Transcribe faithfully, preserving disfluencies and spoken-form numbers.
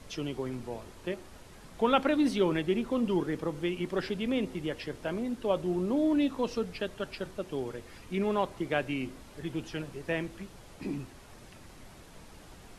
azioni coinvolte, con la previsione di ricondurre i, i procedimenti di accertamento ad un unico soggetto accertatore, in un'ottica di riduzione dei tempi,